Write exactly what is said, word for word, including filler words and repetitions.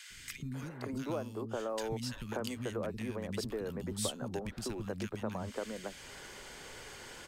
Kerinduan tu kalau kami selalu argue banyak benda, maybe sebab anak bongsu, tapi persamaan kami adalah